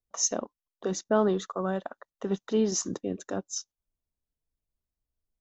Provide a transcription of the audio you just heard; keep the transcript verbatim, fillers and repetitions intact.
sev. Tu esi pelnījusi ko vairāk. Tev ir trīsdesmit viens gads.